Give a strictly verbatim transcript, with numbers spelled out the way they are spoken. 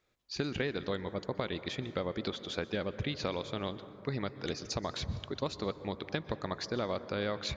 Sel reedel toimuvad vabariigi sünnipäevapidustused jäävad Riisalo sõnul põhimõtteliselt samaks, kuid vastuvõtt muutub tempokamaks televaataja jaoks.